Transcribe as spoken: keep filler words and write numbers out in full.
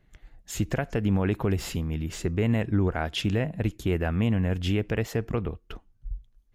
Si tratta di molecole simili, sebbene l'uracile richieda meno energie per essere prodotto.